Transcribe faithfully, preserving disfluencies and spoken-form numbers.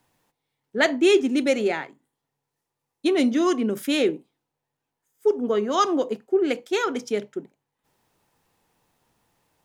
laddeji Liberia ina njooɗi no feewi fuɗgo yootgo e kulle kewɗe certuɗe